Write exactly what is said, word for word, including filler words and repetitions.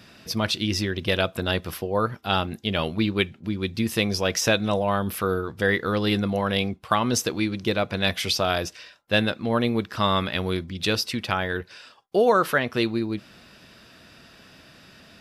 It's much easier to get up the night before. Um, you know, we would we would do things like set an alarm for very early in the morning, promise that we would get up and exercise. Then that morning would come and we would be just too tired. Or frankly, we would